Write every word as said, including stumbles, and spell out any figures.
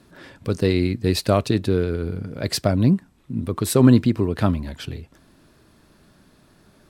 But they, they started uh, expanding because so many people were coming, actually.